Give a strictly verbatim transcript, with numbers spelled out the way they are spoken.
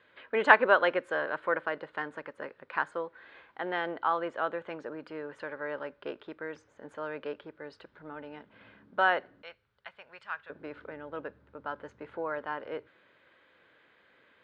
When you're talking about like it's a, a fortified defense, like it's a, a castle, and then all these other things that we do sort of are like gatekeepers, ancillary gatekeepers to promoting it. But it, I think we talked before, you know, a little bit about this before, that it